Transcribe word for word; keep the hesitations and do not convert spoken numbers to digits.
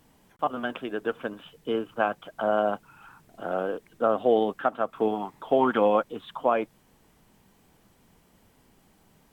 Fundamentally, the difference is that uh, uh, the whole Kantapur corridor is quite